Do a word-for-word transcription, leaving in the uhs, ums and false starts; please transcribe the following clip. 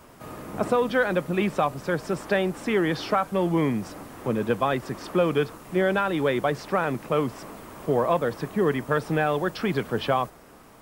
A soldier and a police officer sustained serious shrapnel wounds when a device exploded near an alleyway by Strand Close. Four other security personnel were treated for shock.